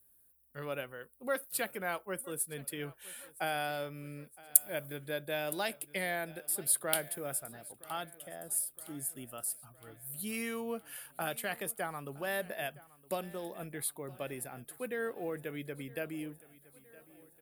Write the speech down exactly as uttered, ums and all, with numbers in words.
or whatever. Worth checking out, worth listening to. Um, uh, da, da, da, like and subscribe to us on Apple Podcasts. Please leave us a review. Uh, track us down on the web at bundle underscore buddies on Twitter or www